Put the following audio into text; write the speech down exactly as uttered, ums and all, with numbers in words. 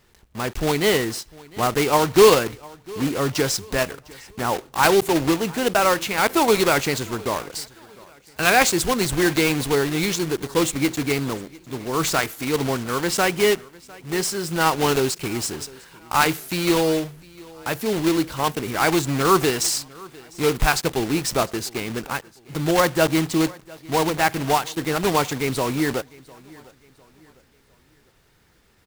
My point is, while they are good, we are just better. Now, I will feel really good about our chance. I feel really good about our chances regardless. And I've actually, it's one of these weird games where, you know, usually the, the closer we get to a game, the, the worse I feel, the more nervous I get. This is not one of those cases. I feel, I feel really confident here. I was nervous, you know, the past couple of weeks about this game, and I, the more I dug into it, the more I went back and watched their game. I've been watching their games all year, but